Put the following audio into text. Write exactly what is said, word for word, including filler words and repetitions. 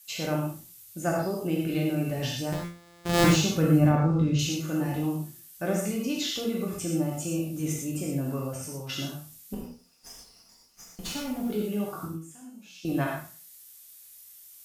Вчером за плотной пеленой дождя, еще под неработающим фонарем, разглядеть что-либо в темноте действительно было сложно. Нечаянно привлек не сам мужчина,